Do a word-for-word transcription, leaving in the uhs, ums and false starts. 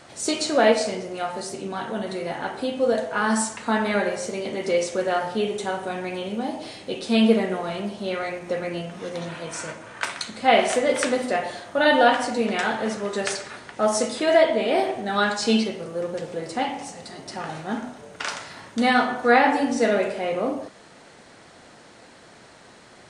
Situations in the office that you might want to do that are people that are primarily sitting at the desk where they'll hear the telephone ring anyway. It can get annoying hearing the ringing within your headset. Okay, so that's a lifter. What I'd like to do now is we'll just, I'll secure that there. Now I've cheated with a little bit of blue tape, so don't tell anyone. Now grab the auxiliary cable.